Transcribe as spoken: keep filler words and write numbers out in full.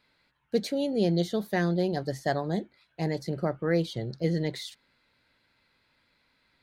Between the initial founding of the settlement and its incorporation is an extremely